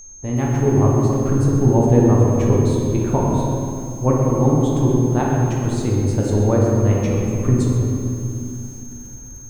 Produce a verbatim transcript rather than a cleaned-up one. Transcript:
Their natural love is the principle of their love of choice, because what belongs to that which proceeds has always the nature of the principle.